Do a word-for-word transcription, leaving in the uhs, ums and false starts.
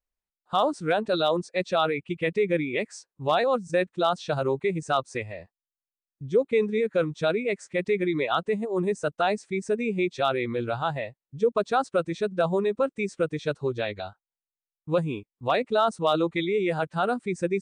House rent allowance H R A की category x, Y और Z class शहरों के हिसाब से है। जो केंद्रीय कर्मचारी एक्स कैटेगरी में आते हैं उन्हें सत्ताईस फीसदी एच आर ए मिल रहा है, जो पचास प्रतिशत ड होने पर तीस प्रतिशत हो जाएगा। वहीं वाई क्लास वालों के लिए यह अठारह फीसदी